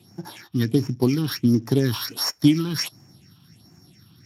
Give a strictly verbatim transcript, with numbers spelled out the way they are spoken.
γιατί έχει πολλές μικρές στήλες